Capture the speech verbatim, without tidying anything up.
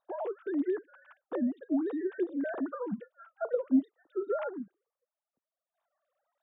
Auffällig, denn nicht ohne Hilfe in der Antwort, hat auch nichts zu sagen.